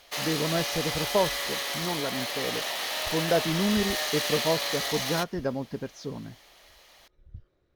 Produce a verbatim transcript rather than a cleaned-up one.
Devono essere proposte, non lamentele, con dati numeri e proposte appoggiate da molte persone.